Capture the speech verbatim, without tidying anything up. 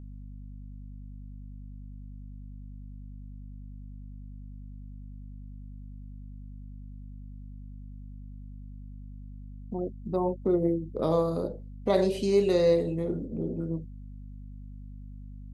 Oui. Donc, euh, euh, planifier le, le, le, le